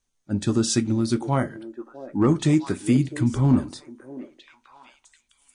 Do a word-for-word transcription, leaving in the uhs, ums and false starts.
until the signal is acquired. Rotate the feed component.